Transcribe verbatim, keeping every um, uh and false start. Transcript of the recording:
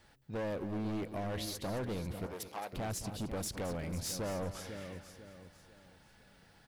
that we are starting for this podcast to keep us going. So